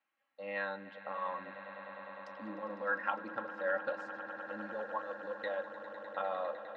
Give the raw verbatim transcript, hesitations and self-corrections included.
and um, you want to learn how to become a therapist, and you don't want to look at uh,